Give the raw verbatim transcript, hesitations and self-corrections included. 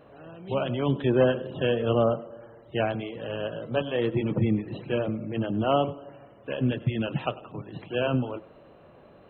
وأن ينقذ سائر يعني من لا يدين بدين الإسلام من النار، لأن دين الحق والإسلام